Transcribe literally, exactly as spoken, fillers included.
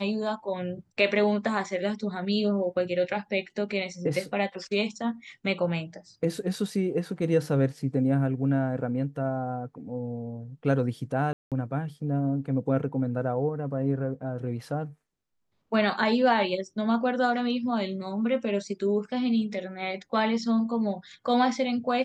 ayuda con qué preguntas hacerle a tus amigos o cualquier otro aspecto que necesites Eso, para tu fiesta, me comentas. eso, eso sí, eso quería saber si tenías alguna herramienta como, claro, digital, una página que me puedas recomendar ahora para ir a a revisar. Bueno, hay varias, no me acuerdo ahora mismo del nombre, pero si tú buscas en internet cuáles son como, cómo hacer encuestas,